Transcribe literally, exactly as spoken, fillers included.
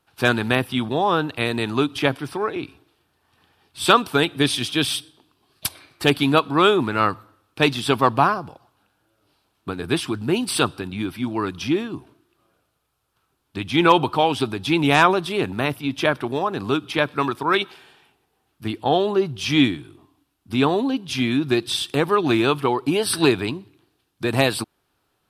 found in Matthew one and in Luke chapter three. Some think this is just taking up room in our pages of our Bible. But now this would mean something to you if you were a Jew. Did you know because of the genealogy in Matthew chapter one and Luke chapter number three, the only Jew, the only Jew that's ever lived or is living that has